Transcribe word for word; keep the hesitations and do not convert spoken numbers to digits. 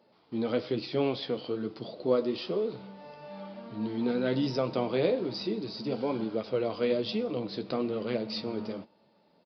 une réflexion sur le pourquoi des choses, une, une analyse en temps réel aussi, de se dire bon, mais il va falloir réagir, donc ce temps de réaction était important.